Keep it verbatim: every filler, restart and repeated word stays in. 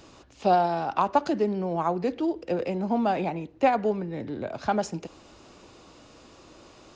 فأعتقد إنه عودته آآ إن هم يعني تعبوا من الخمس انت